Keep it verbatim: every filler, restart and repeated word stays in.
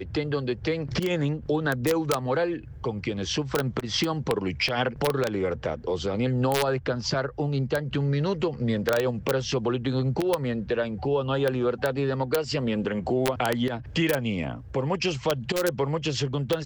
estén donde estén, tienen una deuda moral con quienes sufren prisión por luchar por la libertad. José Daniel no va a descansar un instante, un minuto, mientras haya un preso político en Cuba, mientras en Cuba no haya libertad y democracia, mientras en Cuba haya tiranía. Por muchos factores, por muchas circunstancias,